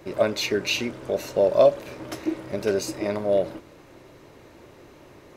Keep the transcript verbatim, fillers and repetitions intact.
The untiered sheep will flow up into this animal